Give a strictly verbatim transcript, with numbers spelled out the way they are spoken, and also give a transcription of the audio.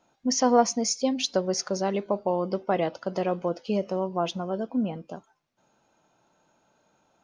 Мы согласны с тем, что вы сказали по поводу порядка доработки этого важного документа.